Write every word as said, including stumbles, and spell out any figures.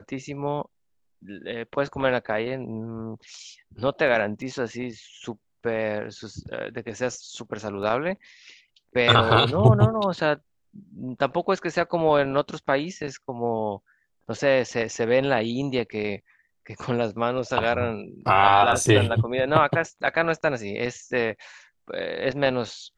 baratísimo. Eh, puedes comer en la calle. mm, No te garantizo así súper, sus- eh, de que seas súper saludable, pero Ajá. no, no, no, o sea, mm, tampoco es que sea como en otros países, como, no sé, se, se ve en la India que, que con las manos Ajá. agarran, Ah, aplastan la sí. comida. No, acá, es- acá no es tan así, es, eh, eh, es menos,